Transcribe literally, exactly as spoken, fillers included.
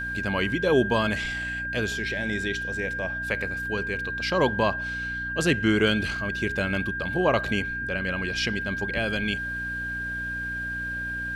Itt a mai videóban először is elnézést azért a fekete foltért ott a sarokba. Az egy bőrönd, amit hirtelen nem tudtam hova rakni, de remélem, hogy ez semmit nem fog elvenni.